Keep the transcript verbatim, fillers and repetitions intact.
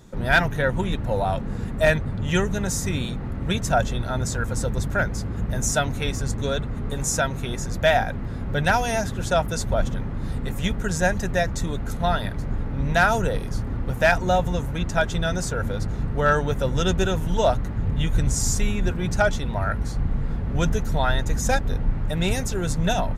I mean, I don't care who you pull out, and you're going to see retouching on the surface of those prints. In some cases good, in some cases bad. But now ask yourself this question. If you presented that to a client nowadays with that level of retouching on the surface, where with a little bit of look you can see the retouching marks, would the client accept it? And the answer is no.